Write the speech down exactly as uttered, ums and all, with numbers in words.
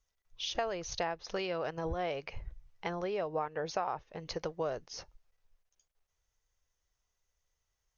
Shelley stabs Leo in the leg, and Leo wanders off into the woods.